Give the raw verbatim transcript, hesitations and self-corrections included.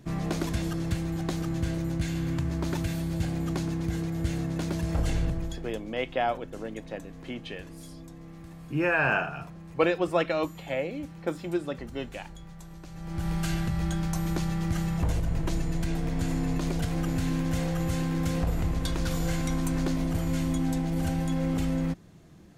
Basically a make out with the ring attendant, Peaches. Yeah. But it was like okay, because he was like a good guy.